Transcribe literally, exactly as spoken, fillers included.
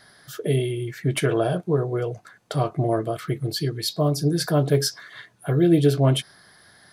a future lab where we'll talk more about frequency response. In this context, I really just want you